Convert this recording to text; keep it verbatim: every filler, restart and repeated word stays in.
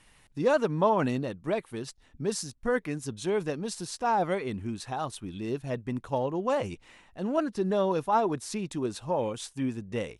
The other morning at breakfast, Missus Perkins observed that Mister Stiver, in whose house we live, had been called away, and wanted to know if I would see to his horse through the day.